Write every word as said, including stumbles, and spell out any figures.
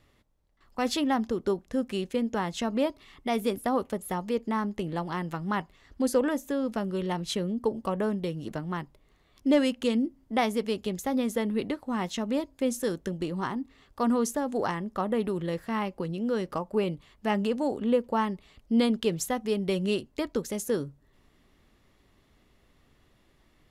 Quá trình làm thủ tục, thư ký phiên tòa cho biết đại diện Giáo hội Phật giáo Việt Nam tỉnh Long An vắng mặt, một số luật sư và người làm chứng cũng có đơn đề nghị vắng mặt. Nêu ý kiến, đại diện Viện Kiểm sát Nhân dân huyện Đức Hòa cho biết phiên xử từng bị hoãn, còn hồ sơ vụ án có đầy đủ lời khai của những người có quyền và nghĩa vụ liên quan nên kiểm sát viên đề nghị tiếp tục xét xử.